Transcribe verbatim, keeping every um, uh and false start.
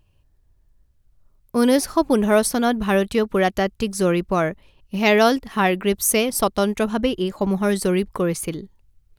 ঊনৈছ শ পোন্ধৰ চনত ভাৰতীয় পুৰাতাত্ত্বিক জৰীপৰ হেৰল্ড হাৰগ্ৰিভছে স্বতন্ত্ৰভাৱে এইসমূহৰ জৰীপ কৰিছিল।